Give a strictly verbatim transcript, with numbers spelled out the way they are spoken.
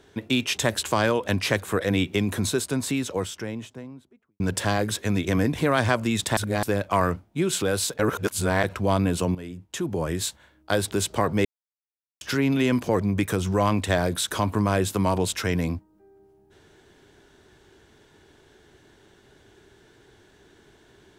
each text file and check for any inconsistencies or strange things between the tags in the image. Here I have these tags that are useless. Exact one is only two boys, as this part may be extremely important because wrong tags compromise the model's training.